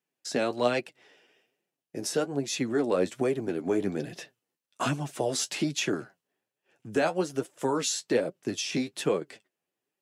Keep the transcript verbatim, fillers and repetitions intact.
sound like? And suddenly she realized, wait a minute, wait a minute. I'm a false teacher. That was the first step that she took